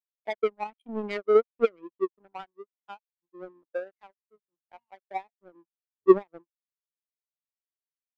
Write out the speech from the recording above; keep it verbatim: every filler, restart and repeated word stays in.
I've been watching the Nervous series, using them on rooftops, and doing the birdhouses and stuff like that, and you have them